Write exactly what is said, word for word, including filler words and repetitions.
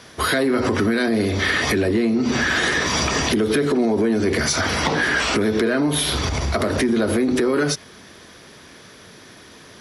Jaivas por primera vez en la Yen y los tres como dueños de casa. Los esperamos a partir de las veinte horas.